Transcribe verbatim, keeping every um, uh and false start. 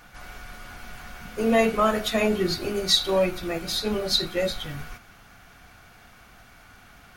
He made minor changes in his story to make a similar suggestion.